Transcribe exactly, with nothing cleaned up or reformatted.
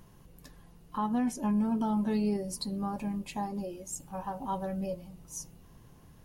Others are no longer used in modern Chinese or have other meanings.